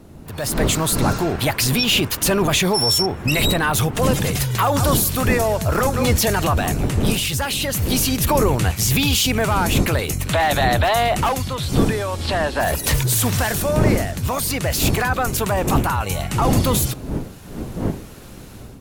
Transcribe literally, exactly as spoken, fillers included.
Bezpečnost tlaku. Jak zvýšit cenu vašeho vozu? Nechte nás ho polepit. Autostudio Roudnice nad Labem. Již za šest tisíc korun zvýšíme váš klid. w w w tečka autostudio tečka cz. Superfolie. Vozy bez škrábancové patálie. Autostudio.